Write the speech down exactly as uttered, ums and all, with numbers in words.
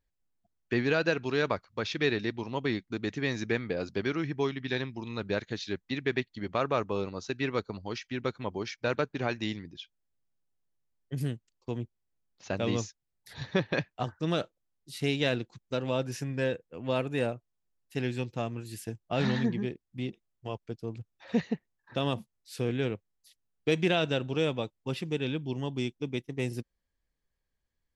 Be birader buraya bak. Başı bereli, burma bıyıklı, beti benzi bembeyaz, bebe ruhi boylu Bilal'in burnuna biber kaçırıp bir bebek gibi barbar bağırması bir bakıma hoş, bir bakıma boş, berbat bir hal değil midir? Komik. Tamam. Sendeyiz. Aklıma şey geldi. Kurtlar Vadisi'nde vardı ya, televizyon tamircisi. Aynı onun gibi bir muhabbet oldu. Tamam. Söylüyorum. Ve birader buraya bak. Başı bereli, burma bıyıklı, beti benzi